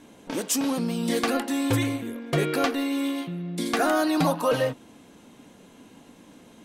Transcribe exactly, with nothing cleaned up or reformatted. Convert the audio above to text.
Ya chumwe mi ekandi, ekandi, kani mokole.